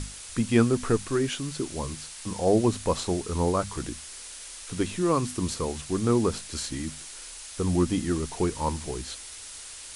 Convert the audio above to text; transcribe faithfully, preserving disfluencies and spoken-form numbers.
began their preparations at once, and all was bustle and alacrity, for the Hurons themselves were no less deceived than were the Iroquois envoys.